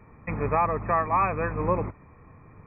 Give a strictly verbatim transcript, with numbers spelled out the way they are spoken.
With AutoChart Live, there's a little